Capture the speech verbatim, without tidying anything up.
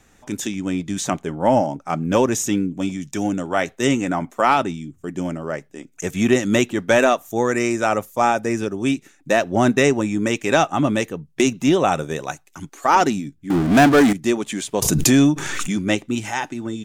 to you when you do something wrong. I'm noticing when you're doing the right thing, and I'm proud of you for doing the right thing. If you didn't make your bet up four days out of five days of the week, that one day when you make it up, I'm going to make a big deal out of it. Like, I'm proud of you. You remember, you did what you were supposed to do. You make me happy when you